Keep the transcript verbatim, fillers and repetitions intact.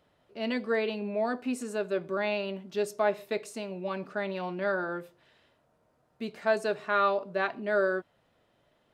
integrating more pieces of the brain just by fixing one cranial nerve because of how that nerve